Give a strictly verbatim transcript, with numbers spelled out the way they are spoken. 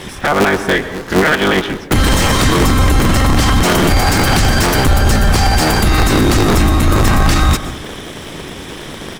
Have a nice day. Congratulations.